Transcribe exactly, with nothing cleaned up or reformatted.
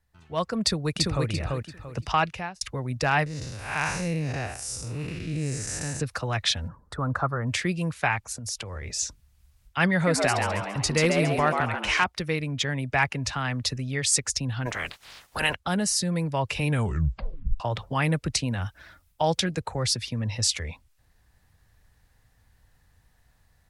Welcome to Wikipedia, Wikipedia, the podcast where we dive into collection to uncover intriguing facts and stories. I'm your host, your host Alloy, and today, today we embark on a captivating journey back in time to the year sixteen hundred, when an unassuming volcano called Huayna Putina altered the course of human history.